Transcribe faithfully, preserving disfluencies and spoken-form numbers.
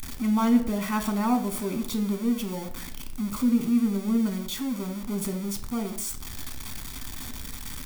It might have been half an hour before each individual, including even the women and children, was in his place.